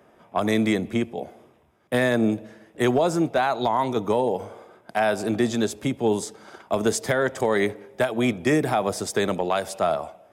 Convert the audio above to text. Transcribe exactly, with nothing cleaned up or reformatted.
on Indian people. And it wasn't that long ago as Indigenous peoples of this territory that we did have a sustainable lifestyle.